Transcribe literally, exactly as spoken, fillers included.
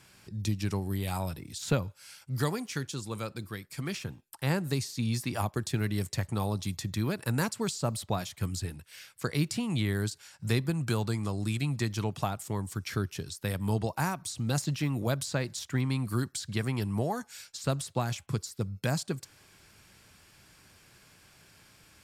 digital realities. So growing churches live out the Great Commission, and they seize the opportunity of technology to do it, and that's where Subsplash comes in. For eighteen years, they've been building the leading digital platform for churches. They have mobile apps, messaging, websites, streaming, groups, giving, and more. Subsplash puts the best of